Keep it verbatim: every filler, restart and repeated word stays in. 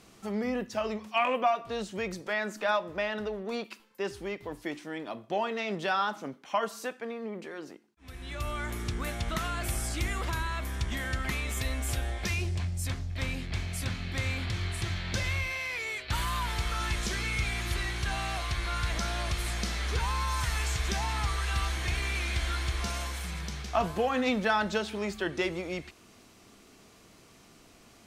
for me to tell you all about this week's Band Scout Band of the Week. This week we're featuring a boy named John from Parsippany, New Jersey. When you're with us, you have your reason to be, to be, to be, to be. All my dreams and all my hopes cornerstone of me the most. A Boy Named John just released their debut E P.